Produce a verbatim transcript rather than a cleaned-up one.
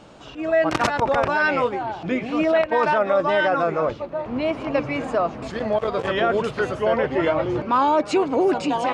Milena Radovanović. Nisu se pozvano od njega da dođe. Nisi napisao. Svi moraju da se povučete sa skloniti. Ma hoću Vučića.